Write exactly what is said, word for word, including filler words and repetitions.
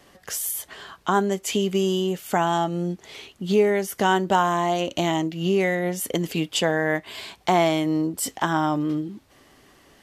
on the T V from years gone by and years in the future. And um,